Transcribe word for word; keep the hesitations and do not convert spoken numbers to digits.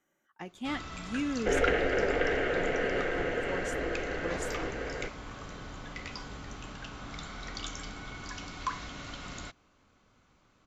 I can't use it and force them to worse them.